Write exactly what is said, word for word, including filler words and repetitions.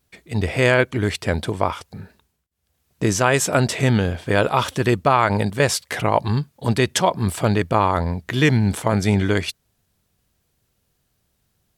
in de her lucht hen te wachten. De seis an t Himmel, wel achter de Bagen in West kroppen, und de Toppen von de Bagen glimmen von sin Lücht.